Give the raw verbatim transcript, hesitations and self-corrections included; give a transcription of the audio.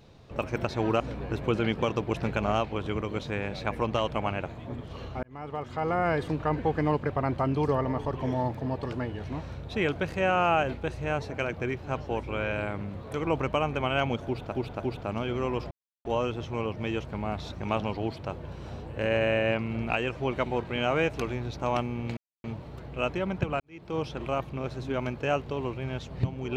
Tarjeta segura, después de mi cuarto puesto en Canadá, pues yo creo que se, se afronta de otra manera. Además, Valhalla es un campo que no lo preparan tan duro, a lo mejor, como, como otros medios, ¿no? Sí, el P G A, el P G A se caracteriza por... Eh, yo creo que lo preparan de manera muy justa, justa, justa, ¿no? Yo creo que los jugadores es uno de los medios que más, que más nos gusta. Eh, ayer jugué el campo por primera vez, los greens estaban relativamente blanditos, el rough no excesivamente alto, los greens no muy